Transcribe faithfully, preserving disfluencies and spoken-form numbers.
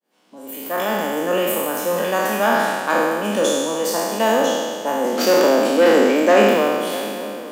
modificarla añadiendo la información relativa a rendimientos de inmuebles alquilados, la deducción para alquiler de vivienda habitual